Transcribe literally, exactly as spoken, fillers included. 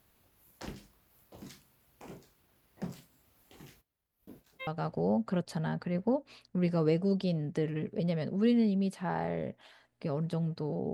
가고 그렇잖아. 그리고 우리가 외국인들을 왜냐면 우리는 이미 잘 어느 정도